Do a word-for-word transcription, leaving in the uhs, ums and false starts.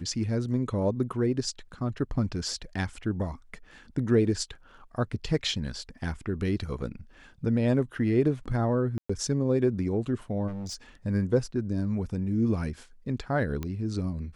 He has been called the greatest contrapuntist after Bach, the greatest architectonist after Beethoven, the man of creative power who assimilated the older forms and invested them with a new life entirely his own.